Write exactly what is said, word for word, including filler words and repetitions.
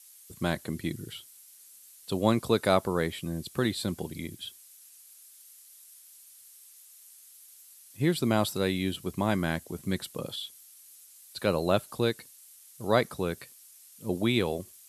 with Mac computers. It's a one-click operation and it's pretty simple to use. Here's the mouse that I use with my Mac with Mixbus. It's got a left click, a right click, a wheel,